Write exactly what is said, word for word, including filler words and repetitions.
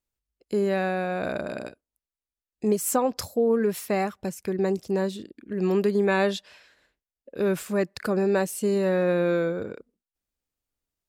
Et euh, mais sans trop le faire, parce que le mannequinage, le monde de l'image, il euh, faut être quand même assez... Euh,